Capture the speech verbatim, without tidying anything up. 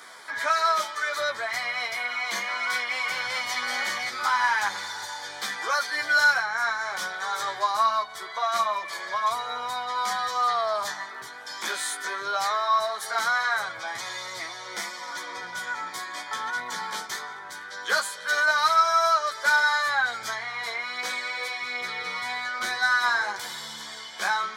Cold river rain, my rusty blood, I walk to Baltimore, just a lost and land, just a lost and land. Well, I found